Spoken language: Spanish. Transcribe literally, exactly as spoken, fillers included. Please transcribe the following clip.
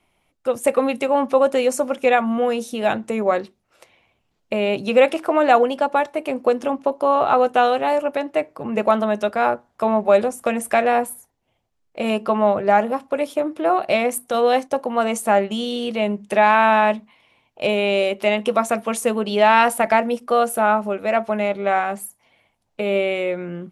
co- se convirtió como un poco tedioso porque era muy gigante igual. Eh, yo creo que es como la única parte que encuentro un poco agotadora de repente, como de cuando me toca como vuelos con escalas eh, como largas, por ejemplo, es todo esto como de salir, entrar, eh, tener que pasar por seguridad, sacar mis cosas, volver a ponerlas. em,